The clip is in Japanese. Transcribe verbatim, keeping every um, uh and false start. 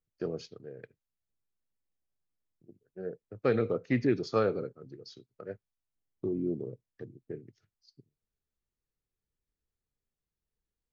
ってましたね。ね、やっぱりなんか聞いてると爽やかな感じがするとかね。そういうのがやっぱり似てるみたいですね。